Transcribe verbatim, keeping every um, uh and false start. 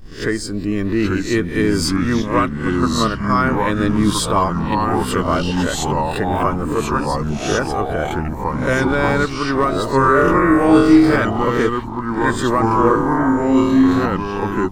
Chasing D and D, it is you run a certain amount of time and then you stop and you survival check. Can you find the footprints? Yes? Okay. And then everybody runs for roll a D ten. Okay. As you run for roll a D ten. Okay.